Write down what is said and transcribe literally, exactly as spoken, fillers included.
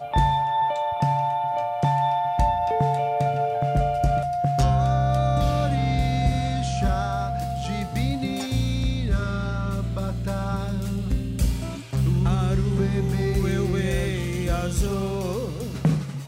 Aruebu ewe azo